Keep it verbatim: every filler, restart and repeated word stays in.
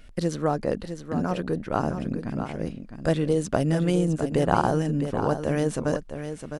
It is rugged, it is rugged, not a good driving, not a good country, driving country, but it is by no means a bit island for what there is of it.